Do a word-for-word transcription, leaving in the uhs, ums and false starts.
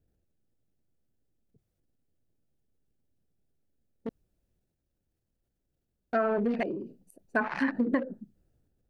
اه دي حقيقة. صح.